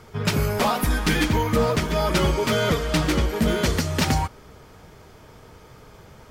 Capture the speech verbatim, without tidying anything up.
Party people love, love, love, love.